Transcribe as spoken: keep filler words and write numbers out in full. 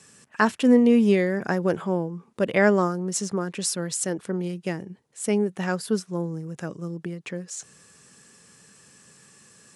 After the new year, I went home, but ere long Missus Montresor sent for me again, saying that the house was lonely without little Beatrice.